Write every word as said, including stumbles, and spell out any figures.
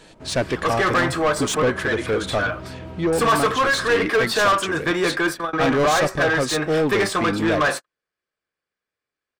Santa Carter, who spoke for the first time. Your so my supporter created code shoutouts in this video goes to my man Bryce Patterson. Thank you so much for my